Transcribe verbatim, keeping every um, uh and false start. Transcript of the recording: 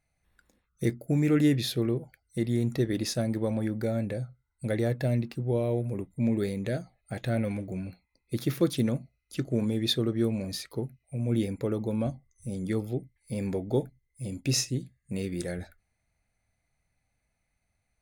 Ekkuumiro ly'ebisolo ery'Entebbe lisangibwa mu Uganda nga lyatandikibwawo mu lukumi lwenda ataano mu gumu. Ekifo kino kikuuma ebisolo by'omu nsiko omuli empologoma, enjovu, embogo, empisi n'ebirala.